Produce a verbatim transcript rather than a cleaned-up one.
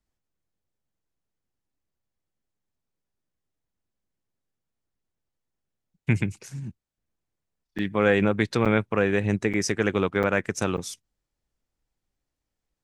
Y por ahí no has visto memes por ahí de gente que dice que le coloque brackets a los